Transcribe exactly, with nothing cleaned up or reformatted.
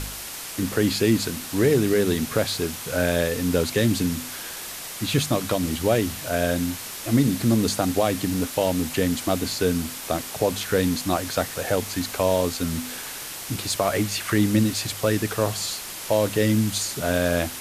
in pre-season. Really, really impressive uh, in those games, and he's just not gone his way. And I mean, you can understand why, given the form of James Maddison. That quad strain's not exactly helped his cause, and I think it's about eighty-three minutes he's played across four games. Uh,